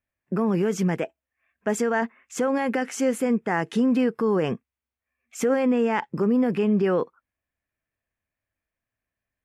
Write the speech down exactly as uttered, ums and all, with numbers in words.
ごごよじまで。場所は障害学習センター金龍公園。省エネやゴミの減量、